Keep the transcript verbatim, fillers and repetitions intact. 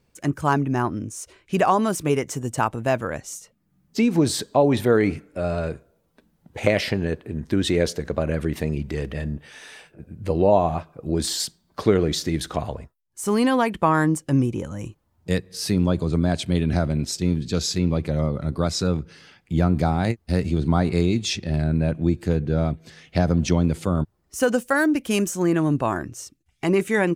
and climbed mountains. He'd almost made it to the top of Everest. Steve was always very uh, passionate, enthusiastic about everything he did, and the law was clearly Steve's calling. Celino liked Barnes immediately. It seemed like it was a match made in heaven. Steve just seemed like a, an aggressive young guy. He was my age, and that we could uh, have him join the firm. So the firm became Celino and Barnes. And if you're